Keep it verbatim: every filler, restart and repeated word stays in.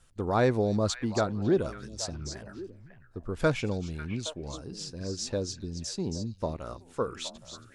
The rival must be gotten rid of in some manner. The professional means was, as has been seen, thought of first.